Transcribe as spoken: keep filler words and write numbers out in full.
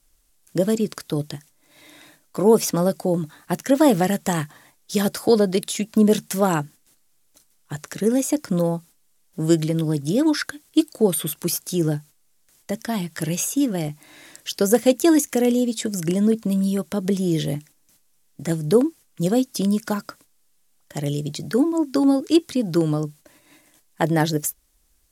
Говорит кто-то: «Кровь с молоком, открывай ворота, я от холода чуть не мертва». Открылось окно, выглянула девушка и косу спустила. Такая красивая, что захотелось королевичу взглянуть на нее поближе. Да в дом не войти никак. Королевич думал, думал и придумал. Однажды